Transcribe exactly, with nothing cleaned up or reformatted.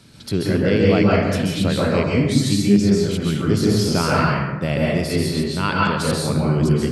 To, and they like to teach, like, okay, if you see this in the street, this is a sign that this is not just someone who is